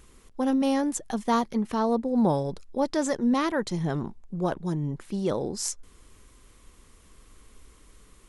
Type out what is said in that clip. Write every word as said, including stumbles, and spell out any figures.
When a man's of that infallible mold, what does it matter to him what one feels?